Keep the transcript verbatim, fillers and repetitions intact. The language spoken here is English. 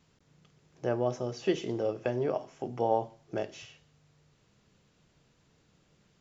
there was a switch in the venue of football match